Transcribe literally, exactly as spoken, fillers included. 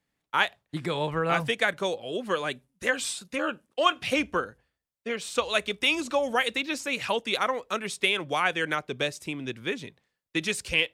I you go over though? I think I'd go over. Like there's they're on paper. They're so like if things go right, if they just stay healthy, I don't understand why they're not the best team in the division. They just can't